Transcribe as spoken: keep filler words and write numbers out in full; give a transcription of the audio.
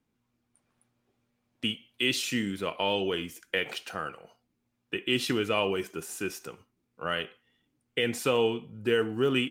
the issues are always external. The issue is always the system, right? And so there really